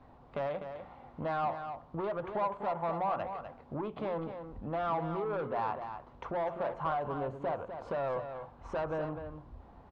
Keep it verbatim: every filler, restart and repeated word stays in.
Okay? Now, we have a twelfth fret harmonic. We can now mirror that twelve frets higher than this seven. So, seven,